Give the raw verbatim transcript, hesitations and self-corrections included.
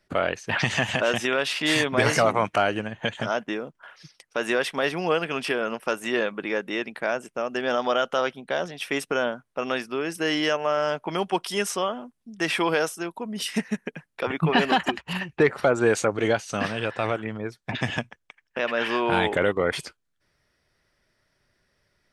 Faz. Fazia, eu acho que Deu mais de aquela um. vontade, né? Ah, deu. Fazia, eu acho que mais de um ano que eu não tinha, não fazia brigadeiro em casa e tal. Daí minha namorada tava aqui em casa, a gente fez pra, pra nós dois. Daí ela comeu um pouquinho só, deixou o resto, daí eu comi. Acabei comendo tudo. Ter que fazer essa obrigação, né? Já tava ali mesmo. É, mas Ai, o, cara, eu gosto.